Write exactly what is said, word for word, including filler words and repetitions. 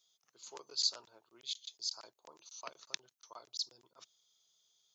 Before the sun had reached his high point, five hundred tribesmen appeared.